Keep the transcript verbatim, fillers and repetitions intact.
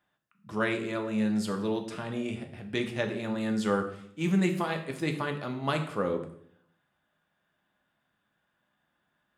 gray aliens or little tiny big head aliens, or even they find if they find a microbe